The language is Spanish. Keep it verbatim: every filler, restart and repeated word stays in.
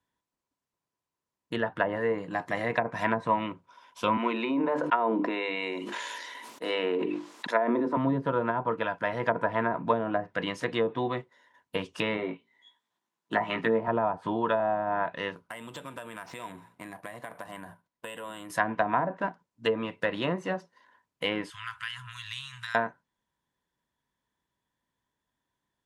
Y las playas de, las playas de Cartagena son, son muy lindas, aunque eh, realmente son muy desordenadas porque las playas de Cartagena, bueno, la experiencia que yo tuve es que la gente deja la basura, eh, hay mucha contaminación en las playas de Cartagena, pero en Santa Marta, de mis experiencias, eh, son unas playas muy lindas.